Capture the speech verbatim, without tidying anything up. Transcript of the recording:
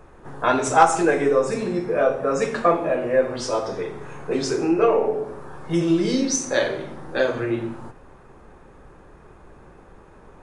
And it's asking again, does he leave? Uh, does he come early every Saturday? And you say, no, he leaves early every